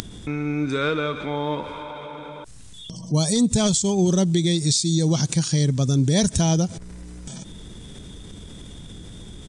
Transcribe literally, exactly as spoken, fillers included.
زلقا وإنت سوء ربك إسيا وحك خير بدن بيرتادا